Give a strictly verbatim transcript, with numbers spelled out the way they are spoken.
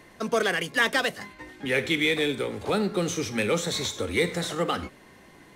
Por la nariz, la cabeza. Y aquí viene el Don Juan con sus melosas historietas románticas.